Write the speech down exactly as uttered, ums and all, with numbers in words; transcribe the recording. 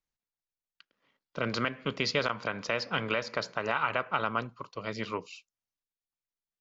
Transmet notícies en francès, anglès, castellà, àrab, alemany, portuguès i rus.